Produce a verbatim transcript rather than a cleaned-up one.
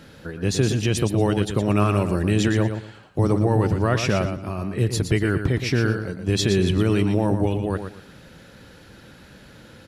This isn't just a war that's going on over in Israel or the war with Russia. Um, it's a bigger picture. This is really more World War